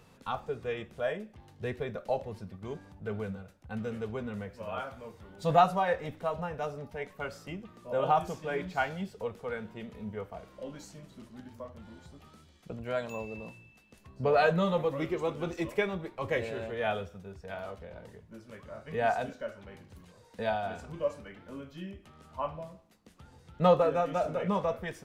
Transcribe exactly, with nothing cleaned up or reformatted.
After they play, they play the opposite group, the winner, and then the winner makes well, it out. I have no clue. So that's why if Cloud nine doesn't take first seed, well, they'll have to play teams, Chinese or Korean team in B O five. All these teams look really fucking boosted. But the Dragon logo though. But uh, no, no, but we can, but, but it cannot be. Okay, yeah. sure, sure, yeah, let's do this. Yeah, okay, I agree. This make, I think yeah, these, these guys will make it too. Though. Yeah. So who doesn't make it? L N G, Hanwha. No, that, that, that, that no, that fits